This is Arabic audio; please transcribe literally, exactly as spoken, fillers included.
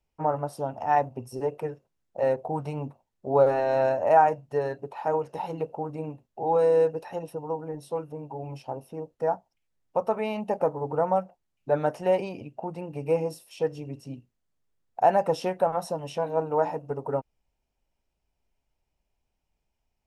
عمر مثلا قاعد بتذاكر آه، كودينج، وقاعد آه، بتحاول تحل كودينج وبتحل في بروبلم سولفينج ومش عارف ايه وبتاع. فطبيعي انت كبروجرامر لما تلاقي الكودينج جاهز في شات جي بي تي، انا كشركة مثلا مشغل واحد بروجرامر